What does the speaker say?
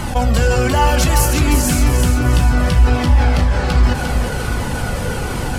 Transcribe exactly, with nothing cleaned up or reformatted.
De la justice.